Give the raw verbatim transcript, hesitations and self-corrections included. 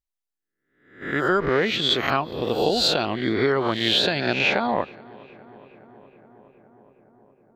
Reverberations account for the full sound you hear when you sing in the shower.